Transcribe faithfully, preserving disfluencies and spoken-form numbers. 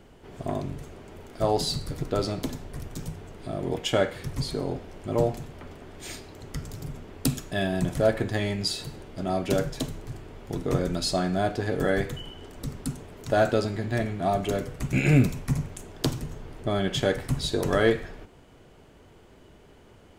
Um, else, if it doesn't, uh, we'll check seal middle. And if that contains an object, we'll go ahead and assign that to hitRay. If that doesn't contain an object, going to check seal right.